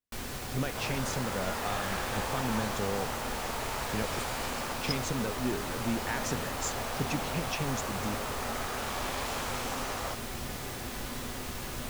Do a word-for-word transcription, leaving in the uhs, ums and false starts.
you might change some of the, um, the fundamental, you know, change some of the, the, the accidents, but you can't change the deal.